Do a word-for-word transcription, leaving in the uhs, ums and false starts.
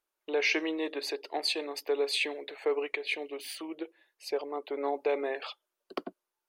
La cheminée de cette ancienne installation de fabrication de soude sert maintenant d'amer.